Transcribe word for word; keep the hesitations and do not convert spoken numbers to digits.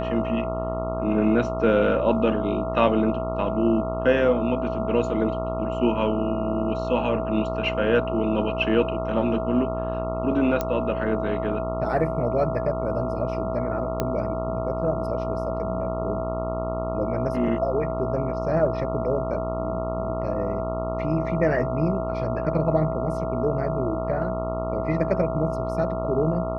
عايشين فيه، ان الناس تقدر التعب اللي انتوا بتتعبوه. كفايه مده الدراسه اللي انتوا بتدرسوها والسهر في المستشفيات والنبطشيات والكلام ده كله، المفروض الناس تقدر حاجه زي كده. انت عارف موضوع الدكاتره ده ما ظهرش قدام العالم كله، اهميه الدكاتره ما ظهرش لسه في الكورونا. لما الناس مم. كلها وقفت قدام نفسها وشافوا اللي هو انت انت في في بني ادمين، عشان الدكاتره طبعا في مصر كلهم عادوا وبتاع، فمفيش دكاتره في مصر في ساعه الكورونا